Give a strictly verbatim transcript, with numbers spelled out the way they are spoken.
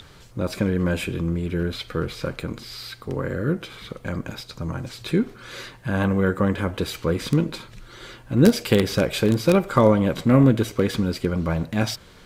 That's going to be measured in meters per second squared, so ms to the minus two. And we're going to have displacement. In this case, actually, instead of calling it, normally displacement is given by an s.